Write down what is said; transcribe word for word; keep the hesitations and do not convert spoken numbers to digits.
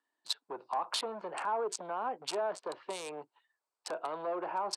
with auctions and how it's not just a thing to unload a house